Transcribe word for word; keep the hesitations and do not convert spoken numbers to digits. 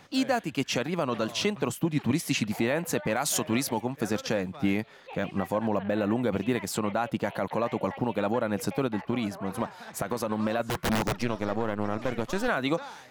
I dati che ci arrivano dal Centro Studi Turistici di Firenze per Assoturismo Confesercenti, che è una formula bella lunga per dire che sono dati che ha calcolato qualcuno che lavora nel settore del turismo, insomma, sta cosa non me l'ha detto mio cugino che lavora in un albergo a Cesenatico,